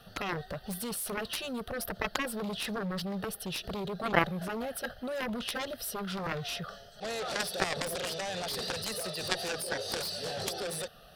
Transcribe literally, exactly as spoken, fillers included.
круто. Здесь силачи не просто показывали, чего можно достичь при регулярных занятиях, но и обучали всех желающих. Мы просто возрождаем наши традиции дедов и отцов.